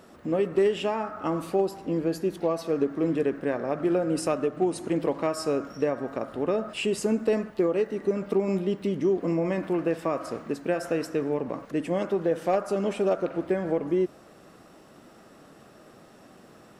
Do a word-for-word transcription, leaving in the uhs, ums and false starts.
Noi deja am fost investiți cu astfel de plângere prealabilă, ni s-a depus printr-o casă de avocatură și suntem teoretic într-un litigiu în momentul de față. Despre asta este vorba. Deci în momentul de față nu știu dacă putem vorbi